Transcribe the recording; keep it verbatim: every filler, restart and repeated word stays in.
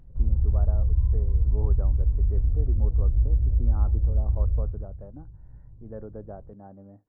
कि दोबारा उस पर वो हो जाऊँ करके शिफ्ट रिमोट वर्क पे, क्योंकि यहाँ भी थोड़ा हौस पौस हो जाता है ना इधर उधर जाते ना आने में।